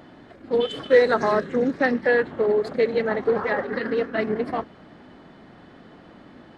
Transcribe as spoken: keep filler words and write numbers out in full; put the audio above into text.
course पे Lahore zoom centre, तो उसके लिए मैंने कोई तैयारी करनी है अपना यूनिफॉर्म